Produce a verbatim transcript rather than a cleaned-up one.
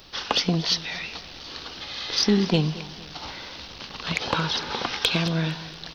seems very soothing, like possible camera